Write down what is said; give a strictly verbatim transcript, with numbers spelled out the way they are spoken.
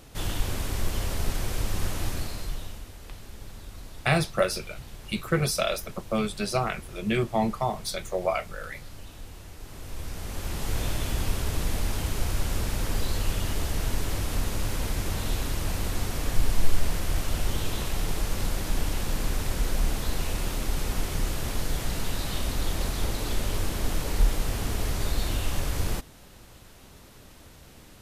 As president, he criticized the proposed design for the new Hong Kong Central Library.